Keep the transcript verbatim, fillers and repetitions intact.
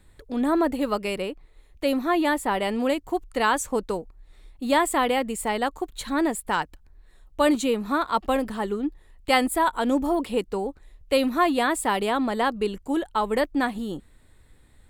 उन्हामध्ये वगैरे, तेव्हा या साड्यांमुळे खूप त्रास होतो. या साड्या दिसायला खूप छान असतात, पण जेव्हा आपण घालून त्यांचा अनुभव घेतो, तेव्हा या साड्या मला बिलकुल आवडत नाही.